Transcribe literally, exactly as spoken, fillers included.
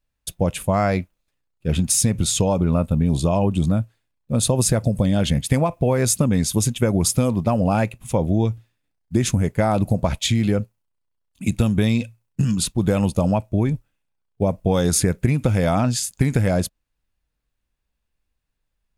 Spotify, que a gente sempre sobe lá também os áudios, né? Então é só você acompanhar a gente. Tem o Apoia-se também. Se você estiver gostando, dá um like, por favor. Deixa um recado, compartilha. E também, se puder nos dar um apoio, o Apoia-se é trinta reais, trinta reais